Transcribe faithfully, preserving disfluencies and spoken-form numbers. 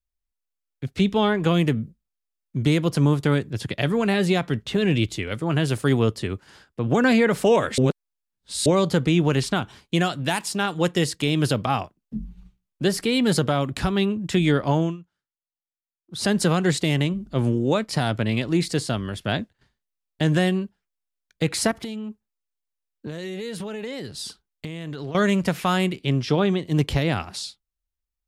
if people aren't going to be able to move through it, that's okay. Everyone has the opportunity to. Everyone has a free will to. But we're not here to force the world to be what it's not. You know, that's not what this game is about. This game is about coming to your own sense of understanding of what's happening, at least to some respect, and then accepting that it is what it is and learning to find enjoyment in the chaos.